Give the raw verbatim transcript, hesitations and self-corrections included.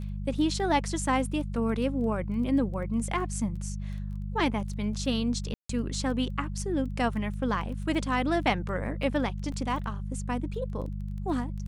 that he shall exercise the authority of warden in the warden's absence. Why, that's been changed into shall be absolute governor for life, with the title of emperor if elected to that office by the people. What?